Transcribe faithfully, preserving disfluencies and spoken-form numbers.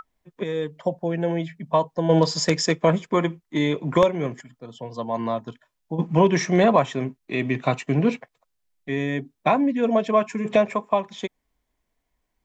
e, top oynamayı, ip atlamaması, seksek falan hiç böyle e, görmüyorum çocukları son zamanlardır. Bu, bunu düşünmeye başladım e, birkaç gündür. E, ben mi diyorum acaba çocukken çok farklı